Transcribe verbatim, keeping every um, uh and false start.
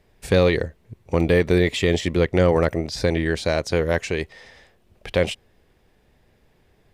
failure. One day the exchange could be like, no, we're not going to send you your sats, or actually potentially